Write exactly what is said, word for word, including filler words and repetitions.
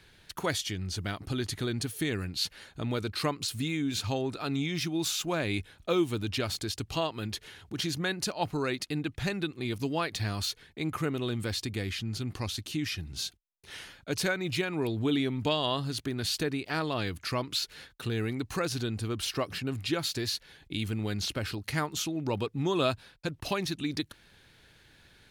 Questions about political interference and whether Trump's views hold unusual sway over the Justice Department, which is meant to operate independently of the White House in criminal investigations and prosecutions. Attorney General William Barr has been a steady ally of Trump's, clearing the president of obstruction of justice, even when special counsel Robert Mueller had pointedly declared